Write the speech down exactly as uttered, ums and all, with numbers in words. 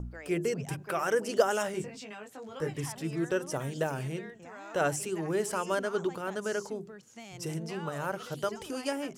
केॾे धिकार जी ॻाल्हि आहे त डिस्ट्रीब्यूटर चाहींदा आहिनि त असीं उहे सामान बि दुकान में रखूं जंहिं जी मयार ख़तम थी वई आहे।